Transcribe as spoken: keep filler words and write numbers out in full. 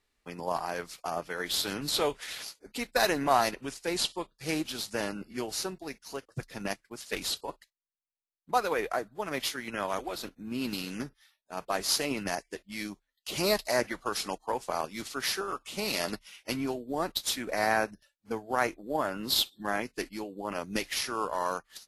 live uh, very soon. So keep that in mind. With Facebook pages, then, you'll simply click the Connect with Facebook. By the way, I want to make sure you know I wasn't meaning uh, by saying that that you can't add your personal profile. You for sure can, and you'll want to add the right ones, right, that you'll want to make sure are